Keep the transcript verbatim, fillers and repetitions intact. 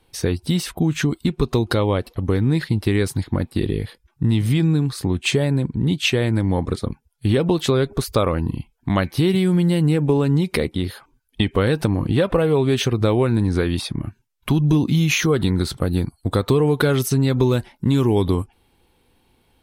сойтись в кучу и потолковать об иных интересных материях, невинным, случайным, нечаянным образом. Я был человек посторонний, материи у меня не было никаких, и поэтому я провел вечер довольно независимо. Тут был и еще один господин, у которого, кажется, не было ни роду,